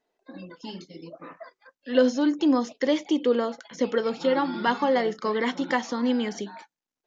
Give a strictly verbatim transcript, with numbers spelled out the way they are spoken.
Los últimos tres títulos se produjeron bajo la discográfica Sony Music.